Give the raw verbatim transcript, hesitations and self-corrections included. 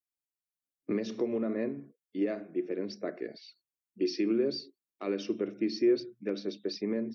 Més comunament, hi ha diferents taques, visibles a les superfícies dels espècimens